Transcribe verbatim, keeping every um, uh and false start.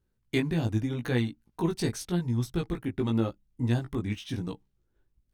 എന്റെ അതിഥികൾക്കായി കുറച്ച് extra news paper കിട്ടുമെന്ന് ഞാൻ പ്രതീക്ഷിച്ചിരുന്നു.